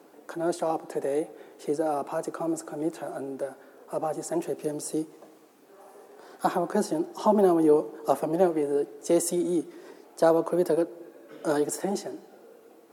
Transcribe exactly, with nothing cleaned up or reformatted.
cannot show up today. He's an Apache Commons committer and uh, Apache Sentry P M C. I have a question. How many of you are familiar with J C E, Java Creator uh, extension?